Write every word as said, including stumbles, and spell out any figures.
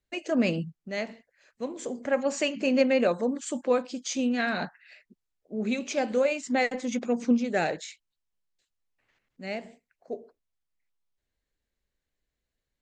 E também, né, vamos para você entender melhor, vamos supor que tinha o rio tinha dois metros de profundidade, né? Co-